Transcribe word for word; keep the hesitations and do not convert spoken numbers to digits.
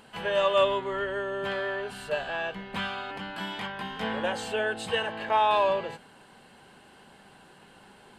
Fell over the side, and I searched and I called.